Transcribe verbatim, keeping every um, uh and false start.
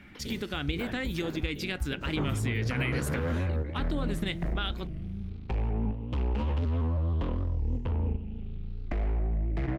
式とかめでたい行事がいちがつありますじゃないですか。あとはですね、まあこ